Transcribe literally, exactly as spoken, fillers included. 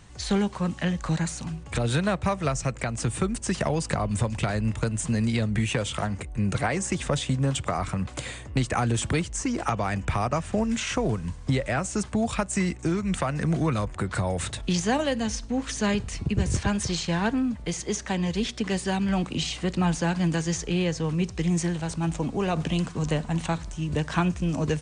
Solo con el corazón. Grażyna Pawlas hat ganze fünfzig Ausgaben vom Kleinen Prinzen in ihrem Bücherschrank in dreißig verschiedenen Sprachen. Nicht alle spricht sie, aber ein paar davon schon. Ihr erstes Buch hat sie irgendwann im Urlaub gekauft. Ich sammle das Buch seit über zwanzig Jahren. Es ist keine richtige Sammlung. Ich würde mal sagen, das ist eher so Mitbringsel, was man von Urlaub bringt oder einfach die Bekannten oder